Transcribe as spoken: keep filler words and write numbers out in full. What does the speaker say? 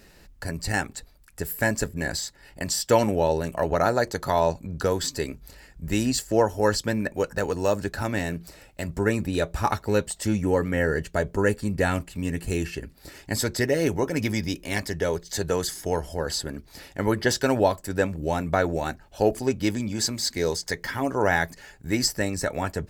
Contempt, defensiveness, and stonewalling are what I like to call ghosting. These four horsemen that, w- that would love to come in and bring the apocalypse to your marriage by breaking down communication. And so today we're going to give you the antidotes to those four horsemen. And we're just going to walk through them one by one, hopefully giving you some skills to counteract these things that want to